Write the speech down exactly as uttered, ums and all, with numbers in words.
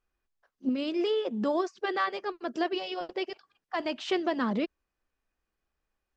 Mainly दोस्त बनाने का मतलब यही होता है कि तुम एक कनेक्शन बना रहे हो।